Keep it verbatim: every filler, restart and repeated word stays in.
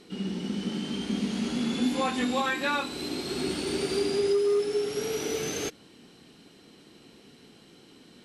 Just watch it wind up.